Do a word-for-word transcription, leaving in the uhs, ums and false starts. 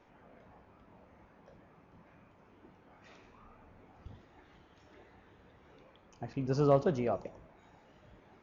Actually, this is also G of A.